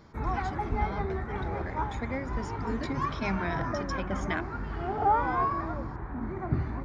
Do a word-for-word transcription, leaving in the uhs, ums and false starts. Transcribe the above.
Triggers this Bluetooth camera to take a snap.